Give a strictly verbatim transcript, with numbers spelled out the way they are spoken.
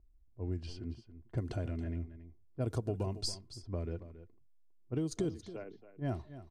but we just didn't come tight on any. Got a couple bumps. That's about it. But it was good. Yeah.